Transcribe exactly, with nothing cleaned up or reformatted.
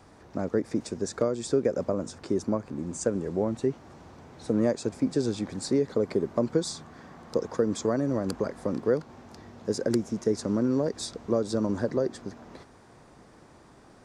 Now, a great feature of this car is you still get the balance of Kia's market-leading seven year warranty. Some of the outside features, as you can see, are colour-coded bumpers. Got the chrome surrounding around the black front grille. There's L E D daytime running lights, large xenon headlights with